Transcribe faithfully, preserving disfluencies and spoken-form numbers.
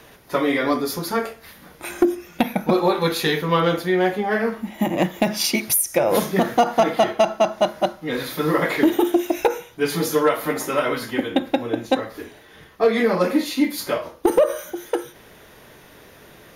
Tell me again what this looks like. what, what what shape am I meant to be making right now? A sheep's skull. Yeah, thank you. Yeah, just for the record, this was the reference that I was given when instructed. Oh, you know, like a sheep's skull.